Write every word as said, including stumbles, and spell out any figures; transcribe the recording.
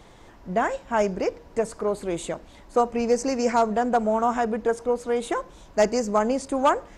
dihybrid test cross ratio. So previously we have done the monohybrid test cross ratio, that is one is to one.